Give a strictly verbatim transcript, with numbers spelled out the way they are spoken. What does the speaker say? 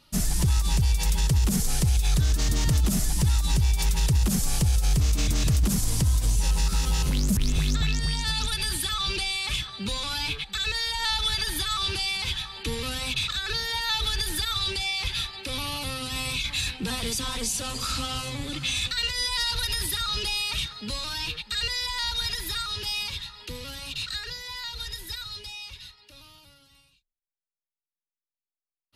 But his heart is so cold. I'm in love with a zombie boy. I'm in love with a zombie boy. I'm in love with a zombie boy.